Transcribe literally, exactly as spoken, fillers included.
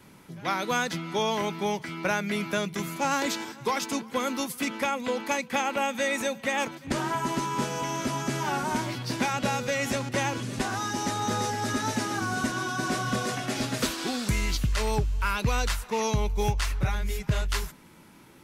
Água de coco, pra mim tanto faz. Gosto quando fica louca e cada vez eu quero mais. Cada vez eu quero mais. Uísque ou água de coco, pra mim tanto faz.